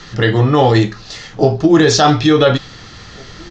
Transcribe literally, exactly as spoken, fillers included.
con noi, oppure San Pio da